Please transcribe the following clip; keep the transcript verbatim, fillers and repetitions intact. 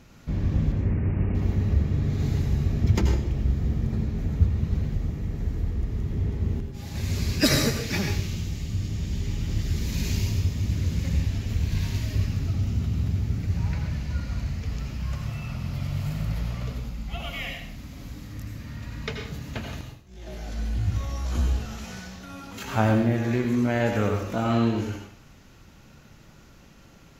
finally मैं रोहतांग